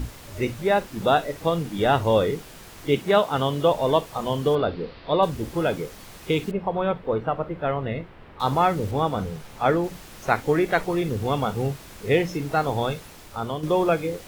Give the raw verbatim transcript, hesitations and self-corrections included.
যেতিয়া কিবা এখন বিয়া হয় তেতিয়াও আনন্দ অলপ আনন্দও লাগে অলপ দুখো লাগে সেইখিনি সময়ত পইচা পাতি কাৰণে আমাৰ নোহোৱা মানুহ আৰু চাকৰি তাকৰি নোহোৱা মানুহ ঢেৰ চিন্তা নহয় আনন্দও লাগে